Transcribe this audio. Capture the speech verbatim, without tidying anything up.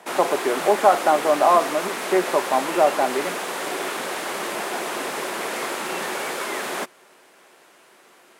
kapatıyorum. O saatten sonra da ağzıma hiç şey sokmam. Bu zaten benim